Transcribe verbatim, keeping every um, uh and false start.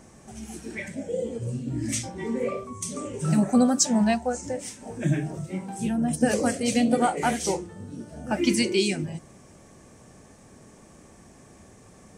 でもこの街もね、こうやっていろんな人でこうやってイベントがあると活気づいていいよね。